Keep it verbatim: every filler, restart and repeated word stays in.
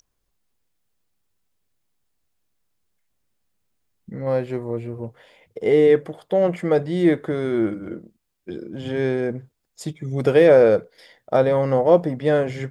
Ouais, je vois, je vois. Et pourtant, tu m'as dit que euh, je, si tu voudrais euh, aller en Europe, eh bien, je